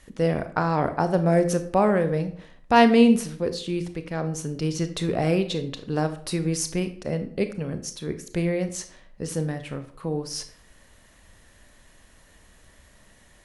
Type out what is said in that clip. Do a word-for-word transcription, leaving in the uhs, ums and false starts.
There are other modes of borrowing, by means of which youth becomes indebted to age and love to respect and ignorance to experience is a matter of course.